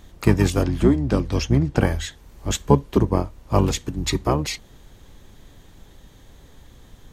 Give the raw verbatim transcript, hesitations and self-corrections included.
que des del juny del dos mil tres es pot trobar a les principals